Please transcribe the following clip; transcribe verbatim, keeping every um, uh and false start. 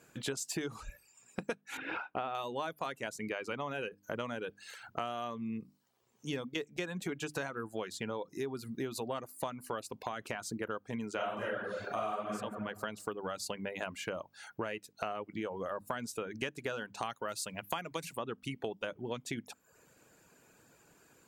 just to uh, live podcasting, guys. I don't edit. I don't edit. Um, you know, get get into it just to have her voice. You know, it was it was a lot of fun for us to podcast and get our opinions out there. Uh, myself and my friends for the Wrestling Mayhem show, right? Uh, you know, our friends to get together and talk wrestling and find a bunch of other people that want to. T-